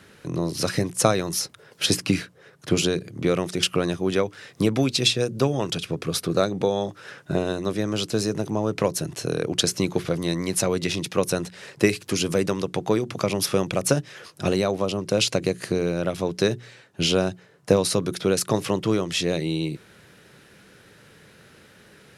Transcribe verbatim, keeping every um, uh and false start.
no, zachęcając wszystkich, którzy biorą w tych szkoleniach udział, nie bójcie się dołączać po prostu, tak, bo no wiemy, że to jest jednak mały procent uczestników, pewnie niecałe dziesięć procent tych, którzy wejdą do pokoju, pokażą swoją pracę, ale ja uważam też, tak jak Rafał, ty, że te osoby, które skonfrontują się i